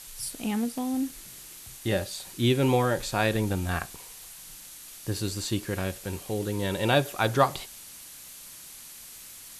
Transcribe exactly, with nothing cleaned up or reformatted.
It's Amazon? Yes, even more exciting than that. This is the secret I've been holding in, and I've I've dropped